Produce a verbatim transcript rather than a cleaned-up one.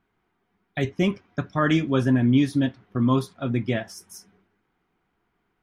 I think the party was an amusement for most of the guests.